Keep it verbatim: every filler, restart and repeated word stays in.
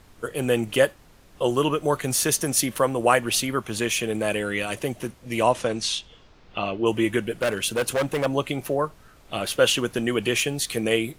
and then get a little bit more consistency from the wide receiver position in that area, I think that the offense uh, will be a good bit better. So that's one thing I'm looking for, uh, especially with the new additions. Can they